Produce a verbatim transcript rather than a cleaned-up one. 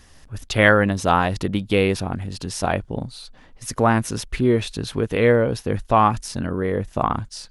With terror in his eyes did he gaze on his disciples. His glances pierced as with arrows their thoughts and arrear thoughts.